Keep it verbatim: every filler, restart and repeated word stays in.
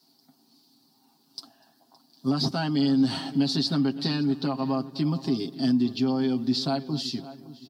Last time in message number ten, we talked about Timothy and the joy of discipleship.